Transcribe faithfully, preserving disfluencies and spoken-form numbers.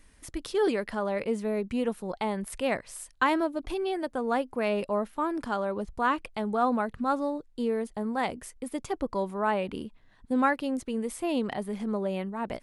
This peculiar color is very beautiful and scarce. I am of opinion that the light gray or fawn color with black and well-marked muzzle, ears, and legs is the typical variety, the markings being the same as the Himalayan rabbit.